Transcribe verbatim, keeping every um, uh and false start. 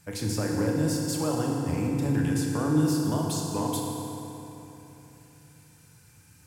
Injection site redness, swelling, pain, tenderness, firmness, lumps, bumps.